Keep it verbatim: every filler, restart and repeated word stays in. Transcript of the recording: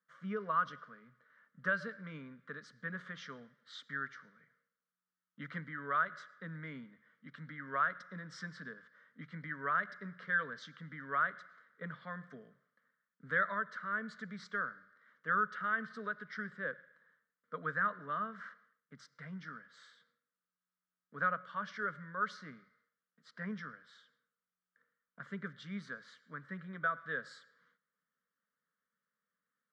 theologically doesn't mean that it's beneficial spiritually. You can be right and mean. You can be right and insensitive. You can be right and careless. You can be right and harmful. There are times to be stern. There are times to let the truth hit. But without love, it's dangerous. Without a posture of mercy, it's dangerous. I think of Jesus when thinking about this.